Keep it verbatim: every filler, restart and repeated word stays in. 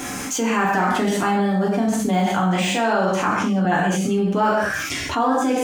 to have Doctor Simon Wickham Smith on the show talking about his new book, Politics